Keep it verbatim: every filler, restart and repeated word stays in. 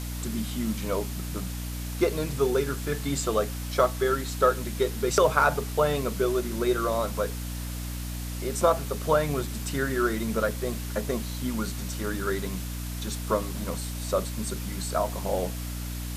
to be huge. You know, the, getting into the later fifties, so like Chuck Berry starting to get, they still had the playing ability later on, but it's not that the playing was deteriorating, but I think I think he was deteriorating just from, you know, substance abuse, alcohol,